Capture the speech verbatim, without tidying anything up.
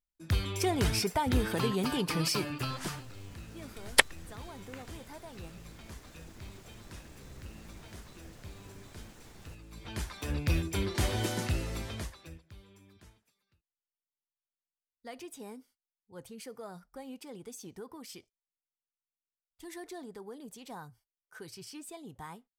这里是大运河的原点城市，运河早晚都要为他代言。来之前，我听说过关于这里的许多故事。听说这里的文旅局长可是诗仙李白，